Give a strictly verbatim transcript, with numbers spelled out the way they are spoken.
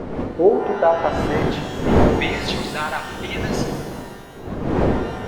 Outro dataset, em vez de usar apenas